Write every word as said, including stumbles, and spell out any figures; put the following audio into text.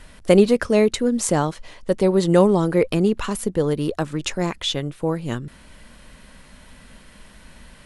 Then he declared to himself that there was no longer any possibility of retraction for him.